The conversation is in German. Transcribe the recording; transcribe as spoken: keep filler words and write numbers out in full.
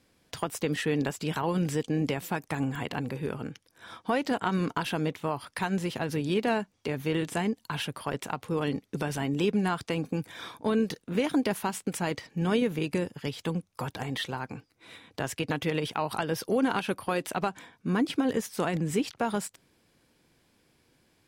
Trotzdem schön, dass die rauen Sitten der Vergangenheit angehören. Heute am Aschermittwoch kann sich also jeder, der will, sein Aschekreuz abholen, über sein Leben nachdenken und während der Fastenzeit neue Wege Richtung Gott einschlagen. Das geht natürlich auch alles ohne Aschekreuz, aber manchmal ist so ein sichtbares